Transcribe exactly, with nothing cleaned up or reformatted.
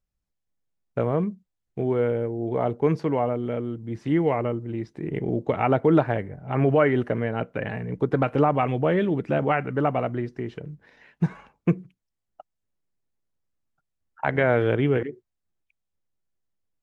تمام. و... وعلى الكونسول وعلى ال- البي سي وعلى البلاي ستيشن وعلى كل حاجه، على الموبايل كمان حتى، يعني كنت بتلعب على الموبايل وبتلاقي واحد بيلعب على بلاي ستيشن. حاجه غريبه.